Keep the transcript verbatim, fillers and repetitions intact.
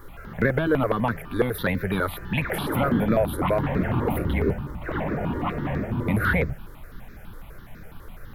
Rebellerna var maktlösa inför deras blixtrande laservapen och fick ge upp. En skepp